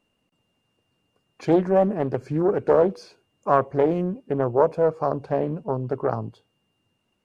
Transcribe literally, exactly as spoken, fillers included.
Children and a few adults are playing in a water fountain on the ground.